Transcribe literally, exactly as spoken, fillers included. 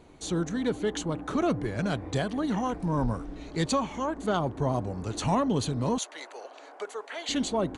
Surgery to fix what could have been a deadly heart murmur. It's a heart valve problem that's harmless in most people, but for patients like